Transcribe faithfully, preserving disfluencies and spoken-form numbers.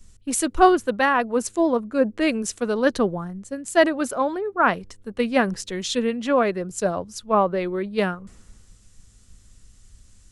He supposed the bag was full of good things for the little ones and said it was only right that the youngsters should enjoy themselves while they were young.